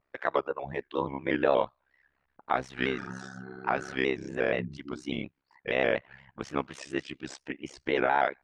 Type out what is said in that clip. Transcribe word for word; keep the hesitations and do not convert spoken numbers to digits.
acaba dando um retorno melhor. Às vezes, às vezes, é tipo assim, é, você não precisa tipo, esperar